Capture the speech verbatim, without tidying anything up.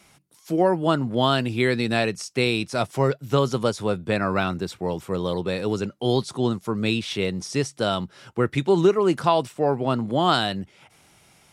four one one here in the United States, uh, for those of us who have been around this world for a little bit, it was an old school information system where people literally called four one one